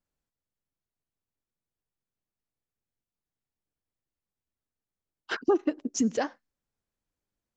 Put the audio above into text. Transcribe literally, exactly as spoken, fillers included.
진짜?